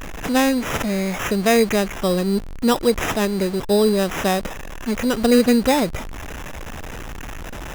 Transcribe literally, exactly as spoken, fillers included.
very cursed and very dreadful, and notwithstanding all you have said, I cannot believe him dead.